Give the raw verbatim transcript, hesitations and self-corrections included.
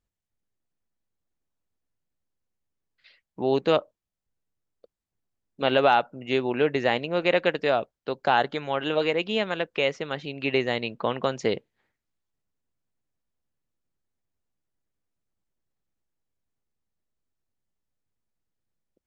वो तो मतलब आप जो बोलो डिजाइनिंग वगैरह करते हो आप, तो कार के मॉडल वगैरह की, या मतलब कैसे मशीन की डिजाइनिंग कौन कौन से?